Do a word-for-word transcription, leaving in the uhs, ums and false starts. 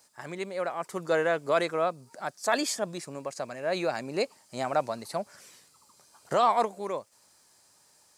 हामीले पनि एउटा अठोट गरेर गरेको र चालीस र बीस हुनुपर्छ भनेर यो हामीले यहाँबाट भन्दैछौँ। र अर्को कुरो